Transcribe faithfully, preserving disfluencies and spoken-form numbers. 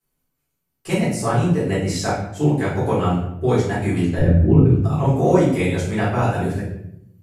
Kenet saa internetissä sulkea kokonaan pois näkyviltä ja kuuluviltaan? Onko oikein, jos minä päätän yhtä